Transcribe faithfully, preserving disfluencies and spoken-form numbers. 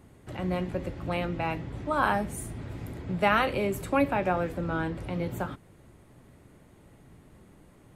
And then for the Glam Bag Plus, that is twenty-five dollars a month, and it's a